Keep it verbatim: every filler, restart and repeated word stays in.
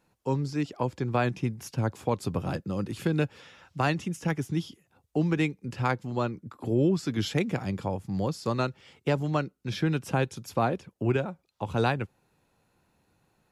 um sich auf den Valentinstag vorzubereiten. Und ich finde, Valentinstag ist nicht unbedingt ein Tag, wo man große Geschenke einkaufen muss, sondern eher, wo man eine schöne Zeit zu zweit oder auch alleine